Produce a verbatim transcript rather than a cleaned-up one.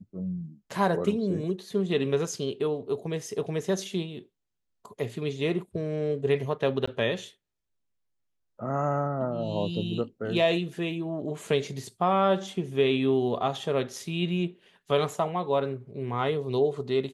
Então, Cara, agora eu tem não sei. muitos filmes dele, mas assim, eu, eu comecei, eu comecei a assistir é, filmes dele com Grande Hotel Budapeste. Ah, Rota E, e Budapeste. aí veio o French Dispatch, veio Asteroid City. Vai lançar um agora em maio, novo dele,